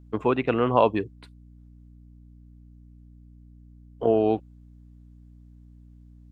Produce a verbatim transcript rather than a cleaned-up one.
من فوق دي كان لونها ابيض. و